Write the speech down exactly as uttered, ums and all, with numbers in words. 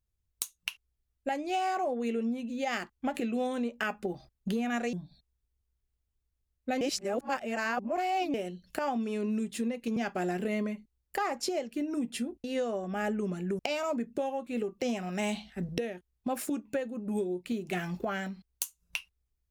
Lanyero owilo nyig yat ma kilwongo ni apple gin aryo ka omiyo nucune ki nyapala reme kacel ki nucu yo ma alum alum en obipoko ki lutinone adek ma pud pe gudwogo ki i gang kwan.